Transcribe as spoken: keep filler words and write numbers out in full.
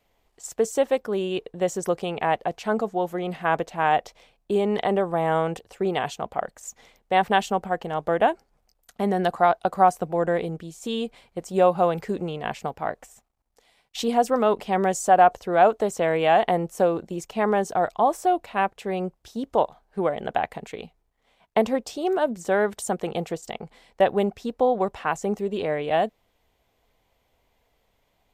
Specifically, this is looking at a chunk of wolverine habitat in and around three national parks. Banff National Park in Alberta, and then the cro- across the border in B C, it's Yoho and Kootenay National Parks. She has remote cameras set up throughout this area, and so these cameras are also capturing people who are in the backcountry. And her team observed something interesting, that when people were passing through the area,